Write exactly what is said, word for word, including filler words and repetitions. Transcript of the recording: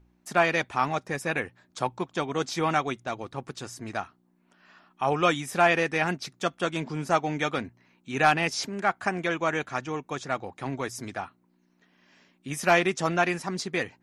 이스라엘의 방어 태세를 적극적으로 지원하고 있다고 덧붙였습니다. 아울러 이스라엘에 대한 직접적인 군사 공격은 이란에 심각한 결과를 가져올 것이라고 경고했습니다. 이스라엘이 전날인 삼십 일